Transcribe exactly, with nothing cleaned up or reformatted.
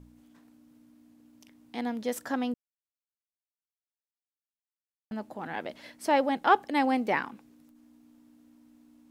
And I'm just coming in the corner of it. So I went up and I went down.